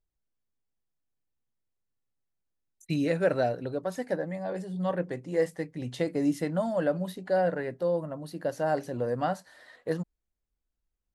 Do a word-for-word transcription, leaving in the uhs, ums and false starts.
Sí, es verdad. Lo que pasa es que también a veces uno repetía este cliché que dice, no, la música de reggaetón, la música salsa y lo demás es